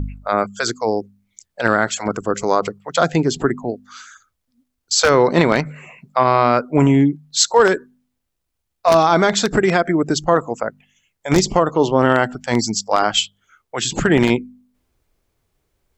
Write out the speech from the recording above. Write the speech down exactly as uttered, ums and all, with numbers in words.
uh, physical interaction with the virtual object, which I think is pretty cool. So anyway, uh, when you squirt it, uh, I'm actually pretty happy with this particle effect. And these particles will interact with things and splash, which is pretty neat.